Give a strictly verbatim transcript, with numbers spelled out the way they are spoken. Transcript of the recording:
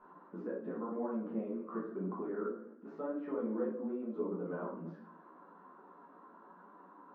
The September morning came, crisp and clear, the sun showing red gleams over the mountains.